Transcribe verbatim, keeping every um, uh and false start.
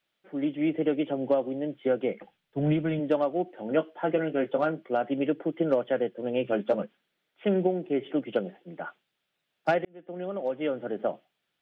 분리주의 세력이 점거하고 있는 지역에 독립을 인정하고 병력 파견을 결정한 블라디미르 푸틴 러시아 대통령의 결정을 침공 개시로 규정했습니다. 바이든 대통령은 어제 연설에서